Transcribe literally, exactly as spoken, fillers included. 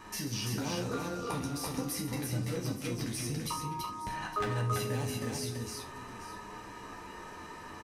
Preciso julgar quando você não se desapresa o que outros sentem. A necessidade disso.